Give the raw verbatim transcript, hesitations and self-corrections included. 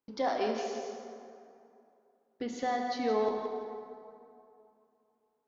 Theta is pistachio